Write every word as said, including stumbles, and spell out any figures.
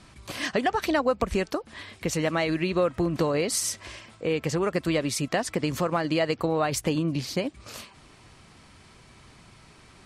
Hay una página web, por cierto, que se llama Euribor punto es, eh, que seguro que tú ya visitas, que te informa al día de cómo va este índice.